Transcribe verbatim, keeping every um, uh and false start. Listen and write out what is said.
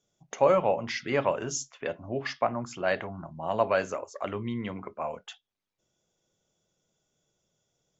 teurer und schwerer ist, werden Hochspannungsleitungen normalerweise aus Aluminium gebaut.